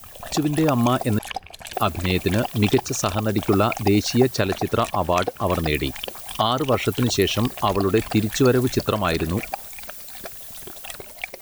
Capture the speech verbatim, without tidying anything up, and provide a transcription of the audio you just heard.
അച്ചുവിൻ്റെ അമ്മ എന്ന അഭിനയത്തിന് മികച്ച സഹനടിക്കുള്ള ദേശീയ ചലച്ചിത്ര അവാർഡ് അവർ നേടി. ആറ് വർഷത്തിനു ശേഷം അവളുടെ തിരിച്ചുവരവ് ചിത്രമായിരുന്നു